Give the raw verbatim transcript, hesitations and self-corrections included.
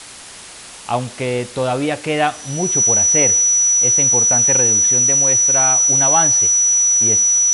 Aunque todavía queda mucho por hacer, esta importante reducción demuestra un avance y es